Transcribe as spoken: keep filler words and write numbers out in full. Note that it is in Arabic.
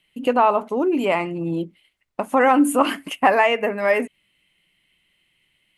كده على طول يعني. فرنسا كالعادة بنبقى عايزين.